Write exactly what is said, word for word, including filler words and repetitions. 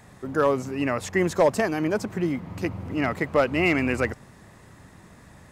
Girls, you know, Scream Skull ten. I mean, that's a pretty kick, you know, kick butt name, and there's like